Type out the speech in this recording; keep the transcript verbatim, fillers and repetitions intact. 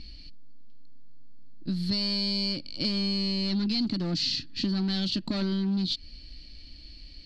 ומגן קדוש, שזה אומר שכל מי